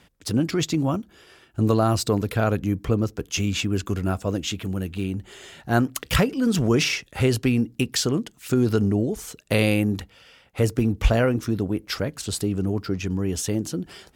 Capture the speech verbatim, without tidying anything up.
It's an interesting one. And the last on the card at New Plymouth, but gee, she was good enough. I think she can win again. Um, Caitlin's Wish has been excellent further north and has been ploughing through the wet tracks for Stephen Aldridge and Maria Sanson.